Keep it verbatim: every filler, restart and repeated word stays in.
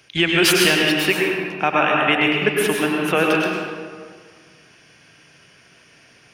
Ihr müsst ja nicht singen, aber ein wenig mitsummen solltet